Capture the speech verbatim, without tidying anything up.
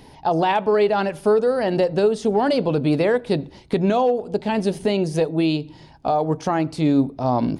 elaborate on it further, and that those who weren't able to be there could, could know the kinds of things that we uh, were trying to um,